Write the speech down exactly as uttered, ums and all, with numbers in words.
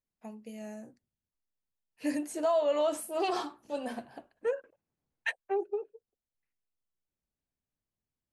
旁边能骑到俄罗斯吗？不能。